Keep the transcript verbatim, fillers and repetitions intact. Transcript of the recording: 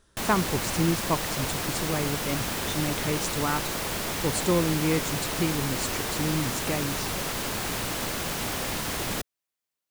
Sam put it in his pocket and took it away with him, she made haste to add, forestalling the urgent appeal in Miss Triptolini's gaze.